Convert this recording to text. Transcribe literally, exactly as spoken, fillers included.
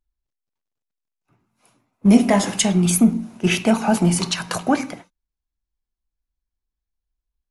Нэг даалгавчаар ниснэ. Гэхдээ хол нисэж чадахгүй л дээ.